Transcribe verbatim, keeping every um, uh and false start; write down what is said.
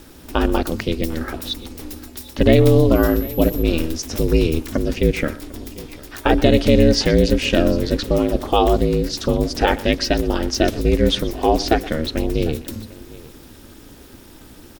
I'm Michael Keegan, your host. Today we will learn what it means to lead from the future. I've dedicated a series of shows exploring the qualities, tools, tactics, and mindset leaders from all sectors may need.